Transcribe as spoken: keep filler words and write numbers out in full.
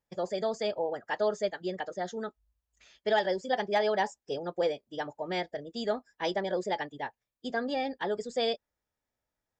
doce, doce, o bueno, catorce, también catorce de ayuno. Pero al reducir la cantidad de horas que uno puede, digamos, comer permitido, ahí también reduce la cantidad. Y también algo que sucede